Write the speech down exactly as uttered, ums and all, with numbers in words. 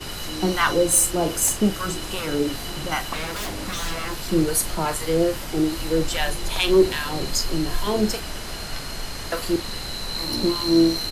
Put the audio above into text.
And that was like super scary, that all that time he was positive and we were just hanging out in the home together. So he